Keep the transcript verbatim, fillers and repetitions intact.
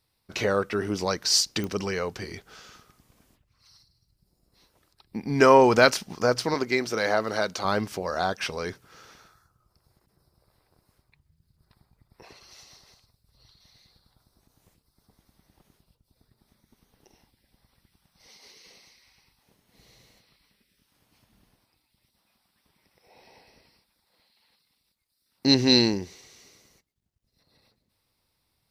character who's like stupidly O P. No, that's that's one of the games that I haven't had time for actually. Hmm.